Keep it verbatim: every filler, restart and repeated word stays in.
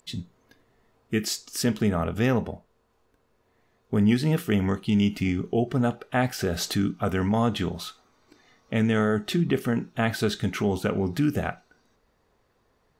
It's simply not available. When using a framework, you need to open up access to other modules. And there are two different access controls that will do that.